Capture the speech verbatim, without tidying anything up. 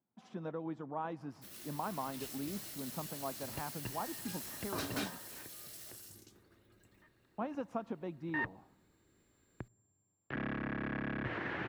The question that always arises, in my mind at least, when something like that happens, why do people care so much? Why is it such a big deal?